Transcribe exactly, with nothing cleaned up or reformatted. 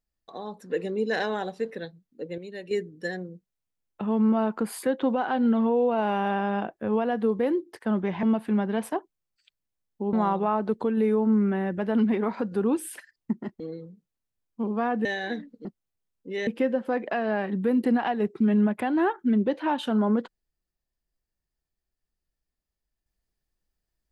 اه، تبقى جميلة قوي على فكرة، تبقى جميلة جدا. هما قصته بقى ان هو ولد وبنت كانوا بيحموا في المدرسة ومع اه. بعض كل يوم بدل ما يروحوا الدروس. مم. وبعد يا يا كده فجأة البنت نقلت من مكانها من بيتها عشان مامتها